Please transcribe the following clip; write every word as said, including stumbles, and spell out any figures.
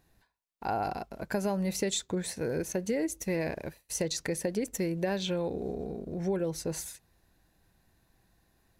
оказал мне всяческое содействие, всяческое содействие и даже уволился с